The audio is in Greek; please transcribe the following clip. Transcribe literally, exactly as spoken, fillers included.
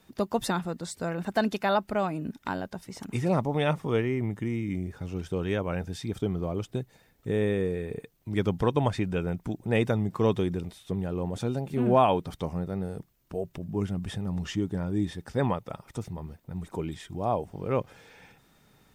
το κόψαμε αυτό το story. Θα ήταν και καλά πρώην, αλλά το αφήσαμε. Ήθελα να πω μια φοβερή μικρή χαζοϊστορία, παρένθεση, γι' αυτό είμαι εδώ άλλωστε. Ε, για το πρώτο μας ίντερνετ, που ναι, ήταν μικρό το ίντερνετ στο μυαλό μας, αλλά ήταν και mm. wow ταυτόχρονα. Ήταν πω, πω, μπορείς να μπεις σε ένα μουσείο και να δεις εκθέματα. Αυτό θυμάμαι, να μου έχει κολλήσει. Wow, φοβερό.